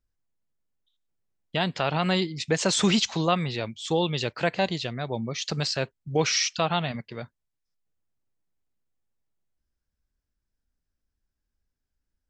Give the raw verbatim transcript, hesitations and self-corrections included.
Yani tarhanayı mesela su hiç kullanmayacağım. Su olmayacak. Kraker yiyeceğim ya bomboş. Ta mesela boş tarhana yemek gibi.